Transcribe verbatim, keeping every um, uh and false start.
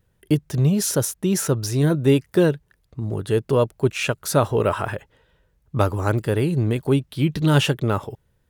इतनी सस्ती सब्ज़ियाँ देखकर मुझे तो अब कुछ शक सा हो रहा है। भगवान करे इनमें कोई कीटनाशक न हो।